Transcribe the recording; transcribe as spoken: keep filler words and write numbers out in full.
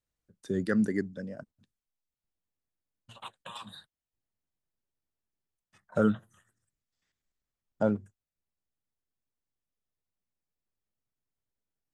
جامدة جدا يعني. حلو. حلو.